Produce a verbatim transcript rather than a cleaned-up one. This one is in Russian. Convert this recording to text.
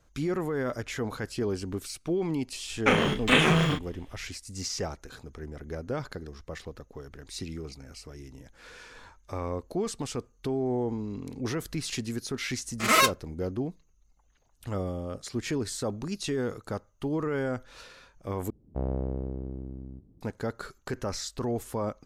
Первое, о чем хотелось бы вспомнить, ну, если мы говорим о шестидесятых, например, годах, когда уже пошло такое прям серьезное освоение космоса, то уже в тысяча девятьсот шестидесятом году случилось событие, которое как катастрофа